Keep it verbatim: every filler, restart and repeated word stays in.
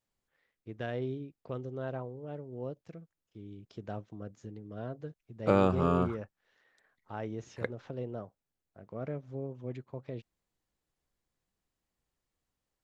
E daí, quando não era um, era um outro que, que dava uma desanimada, e daí ninguém Aham. ia. Aí esse ano eu falei, não, agora eu vou, vou de qualquer jeito.